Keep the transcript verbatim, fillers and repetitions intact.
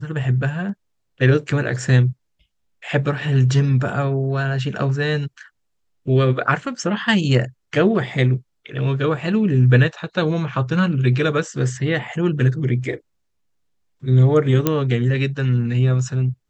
اللي بحبها رياضة كمال الأجسام. بحب أروح الجيم بقى وأنا أشيل أوزان. وعارفة بصراحة هي جو حلو، يعني هو جو حلو للبنات حتى، هم حاطينها للرجالة بس بس هي حلوة للبنات والرجال. إن هو الرياضة جميلة جدا إن هي مثلا